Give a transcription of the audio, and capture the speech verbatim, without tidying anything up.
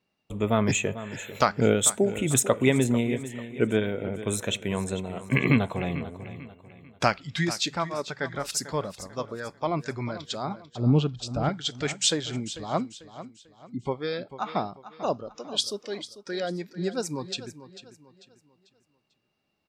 Pozbywamy się tak, spółki, tak, wyskakujemy z niej, żeby pozyskać pieniądze na, na kolejne. Tak, i tu jest ciekawa taka gra w cykora, prawda, bo ja odpalam tego merge'a, ale może być tak, że ktoś przejrzy mi plan i powie, aha, dobra, to wiesz co, to, to ja nie, nie wezmę od ciebie